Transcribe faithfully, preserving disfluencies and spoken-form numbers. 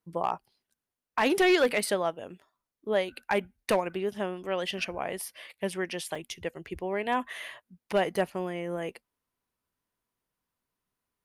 blah. I can tell you, like, I still love him. Like, I don't want to be with him relationship-wise, because we're just, like, two different people right now. But definitely, like,